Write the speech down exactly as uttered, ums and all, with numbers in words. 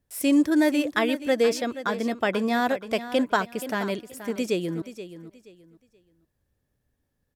സിന്ധുനദി അഴിപ്രദേശം അതിന് പടിഞ്ഞാറ് തെക്കൻ പാകിസ്ഥാനിൽ സ്ഥിതി ചെയ്യുന്നു.